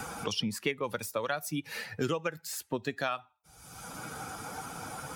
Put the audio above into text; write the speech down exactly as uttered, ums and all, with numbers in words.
Roszyńskiego w restauracji Robert spotyka